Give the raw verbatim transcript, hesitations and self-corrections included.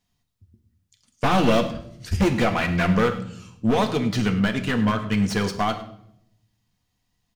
Follow up, they've got my number. Welcome to the Medicare Marketing and Sales Pod.